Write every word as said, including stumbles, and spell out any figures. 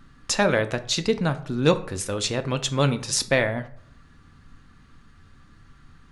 Tell her that she did not look as though she had much money to spare.